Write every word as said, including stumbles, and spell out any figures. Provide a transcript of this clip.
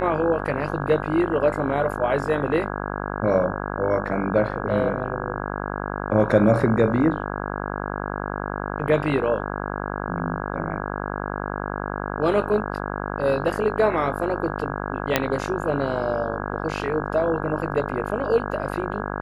هو كان هياخد جاب يير لغايه لما يعرف هو عايز يعمل ايه. اه هو كان داخل آه هو كان واخد جبير. جاب يير اه مم، تمام. وانا كنت آه، داخل الجامعه، فانا كنت يعني بشوف انا بخش ايه وبتاع، وهو كان واخد جاب يير، فانا قلت افيده